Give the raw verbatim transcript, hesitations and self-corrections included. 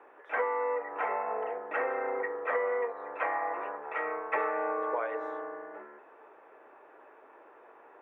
Twice.